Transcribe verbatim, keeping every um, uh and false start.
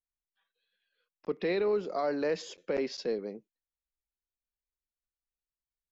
Potatoes are less space-saving.